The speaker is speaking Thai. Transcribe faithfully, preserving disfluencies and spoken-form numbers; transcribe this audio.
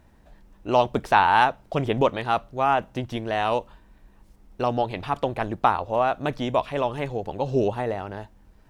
ลองปรึกษาคนเขียนบทไหมครับว่าจริงๆแล้วเรามองเห็นภาพตรงกันหรือเปล่าเพราะว่าเมื่อกี้บอกให้ลองให้โหผมก็โหให้แล้วนะ